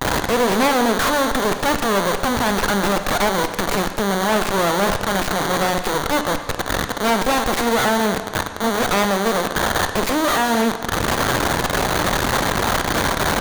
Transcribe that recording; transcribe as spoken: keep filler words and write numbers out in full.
It is known as cruel to the sexual but sometimes unjust to others to take human life for a less punishment with actual purpose. Now, Jack, if you were only, on a little, if you were only